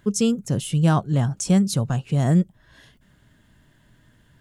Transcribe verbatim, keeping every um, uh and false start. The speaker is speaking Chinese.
租金则需要两千九百元。